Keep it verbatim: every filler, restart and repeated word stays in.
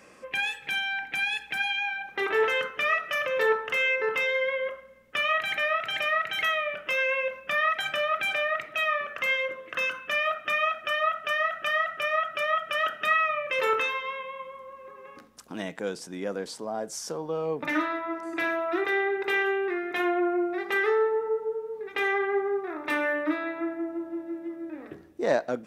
And then it goes to the other slide solo. Yeah, a,